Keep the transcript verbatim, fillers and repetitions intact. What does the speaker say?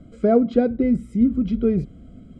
Felt adesivo de dois